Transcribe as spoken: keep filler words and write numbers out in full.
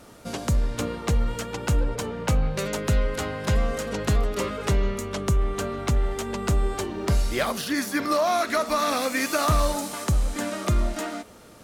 Я в жизни много повидал.